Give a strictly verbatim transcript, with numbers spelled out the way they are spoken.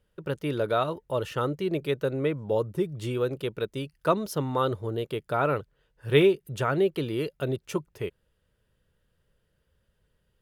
प्रति लगाव और शांतिनिकेतन में बौद्धिक जीवन के प्रति कम सम्मान होने के कारण रे जाने के लिए अनिच्छुक थे।